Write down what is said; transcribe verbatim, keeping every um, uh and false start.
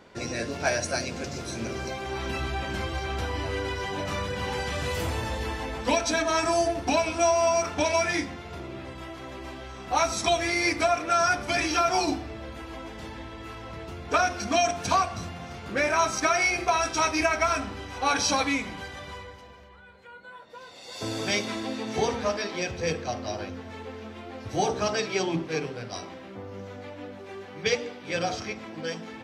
现在都还要三年分出去呢。Kotse manum bolor bolori. Askovi darnad verijaru. Dat nortap merazgaim banchadiragan arshavin. Մենք որքան էլ երթեր կատարենք, որքան էլ ելույթներ ունենանք, մեկ երաշխիք ունենք